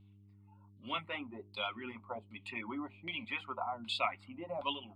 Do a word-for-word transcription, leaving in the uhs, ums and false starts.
One thing that uh, really impressed me too, we were shooting just with iron sights. He did have a little